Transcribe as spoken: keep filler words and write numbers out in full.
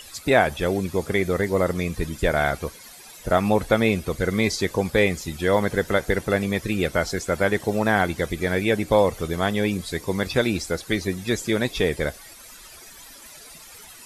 Spiaggia, unico credo regolarmente dichiarato. Tra ammortamento, permessi e compensi, geometre per planimetria, tasse statali e comunali, capitaneria di porto, demanio I N P S e commercialista, spese di gestione, eccetera,